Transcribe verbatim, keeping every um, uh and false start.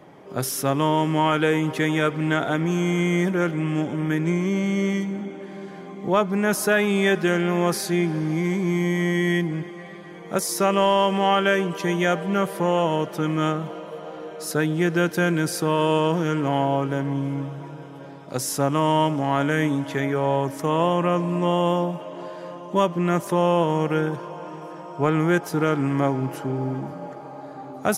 السلام عليك يا ابن أمير المؤمنين وابن سيد الوصيين. السلام عليك يا ابن فاطمة سيدة نساء العالمين. السلام عليك يا ثار الله وابن ثاره والوتر الموتور.